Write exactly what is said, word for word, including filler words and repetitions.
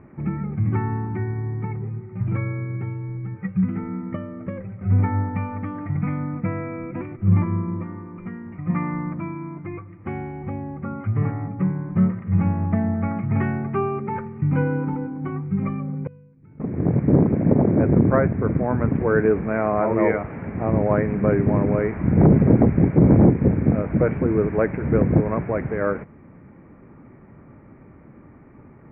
At the price performance where it is now, I don't oh, know. Yeah. I don't know why anybody would want to wait, uh, especially with electric bills going up like they are.